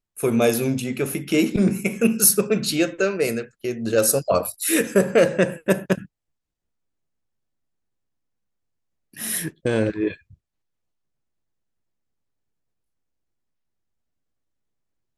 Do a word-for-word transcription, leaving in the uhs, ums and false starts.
Foi mais um dia que eu fiquei, menos um dia também, né? Porque já são nove. É,